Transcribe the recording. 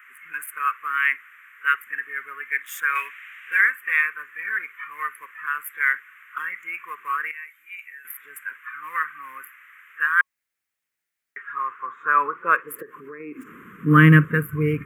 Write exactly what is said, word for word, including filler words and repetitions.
is going to stop by. That's going to be a really good show. Thursday, I have a very powerful pastor, I D Guabadia. He is just a powerhouse. That's a powerful show. We've got just a great lineup this week.